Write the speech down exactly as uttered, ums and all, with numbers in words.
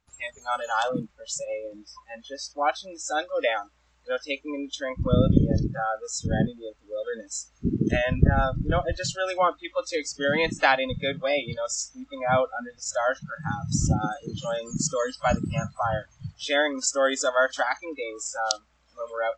camping on an island per se, and, and just watching the sun go down, you know, taking in the tranquility and uh, the serenity of the wilderness. And, uh, you know, I just really want people to experience that in a good way, you know, sleeping out under the stars perhaps, uh, enjoying stories by the campfire, sharing the stories of our tracking days um, when we're out